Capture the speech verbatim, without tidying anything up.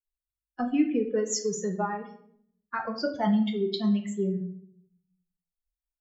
A few pupils who survived are also planning to return next year.